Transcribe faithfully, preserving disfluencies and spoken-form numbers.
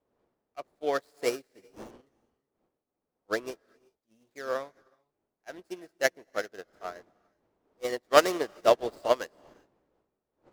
up four, save the Dean. Bring it D-Hero. I haven't seen this deck in quite a bit of time. And it's running a double summon.